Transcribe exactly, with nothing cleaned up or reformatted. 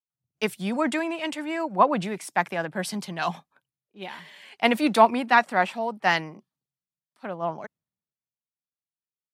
if you were doing the interview, what would you expect the other person to know? Yeah. And if you don't meet that threshold, then put a little more